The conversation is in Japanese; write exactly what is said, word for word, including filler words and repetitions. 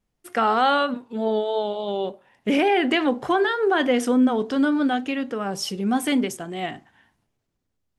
ですか？もう、えー、でもコナンまでそんな大人も泣けるとは知りませんでしたね。